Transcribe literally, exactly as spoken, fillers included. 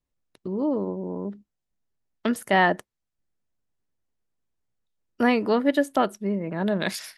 Ooh, I'm scared. Like, what if it just starts moving? I don't know.